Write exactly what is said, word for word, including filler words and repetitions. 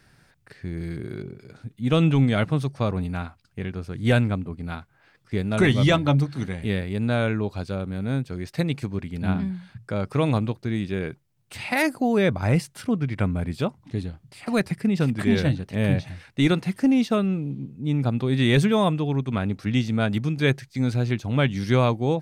그 이런 종류의 알폰소 쿠아론이나 예를 들어서 이안 감독이나 그 옛날로 그래 가면, 이안 감독도 그래. 예, 옛날로 가자면은 저기 스탠리 큐브릭이나 음. 그러니까 그런 감독들이 이제 최고의 마에스트로들이란 말이죠. 그죠. 최고의 테크니션들이에요. 테크니션이죠. 테크니션. 예. 근데 이런 테크니션인 감독, 이제 예술영화 감독으로도 많이 불리지만 이분들의 특징은 사실 정말 유려하고